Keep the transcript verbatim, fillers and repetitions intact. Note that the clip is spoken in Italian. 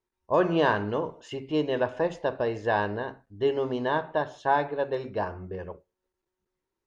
Ogni anno si tiene la festa paesana denominata Sagra del Gambero.